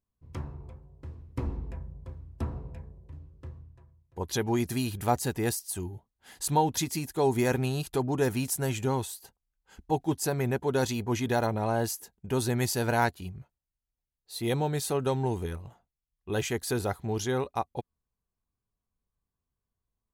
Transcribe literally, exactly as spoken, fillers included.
Potřebuji tvých dvacet jezdců. S mou třicítkou věrných to bude víc než dost. Pokud se mi nepodaří Božidara nalézt, do zimy se vrátím. Sjemomysl domluvil. Lešek se zachmuřil a op...